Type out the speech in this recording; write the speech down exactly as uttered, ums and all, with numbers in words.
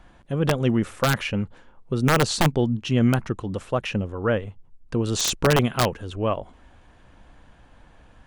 Evidently refraction was not a simple geometrical deflection of a ray. There was a spreading out as well.